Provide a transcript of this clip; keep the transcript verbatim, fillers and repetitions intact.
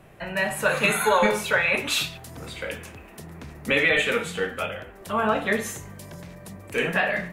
And this one tastes a little strange. Let's try it. Maybe I should have stirred better. Oh, I like yours. Did you? Better.